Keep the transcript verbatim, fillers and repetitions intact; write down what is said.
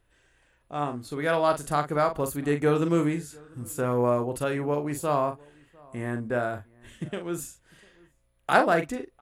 Um, so we got a lot to talk about. Plus, we did go to the movies, and so uh, we'll tell you what we saw. And uh, it was, I liked it.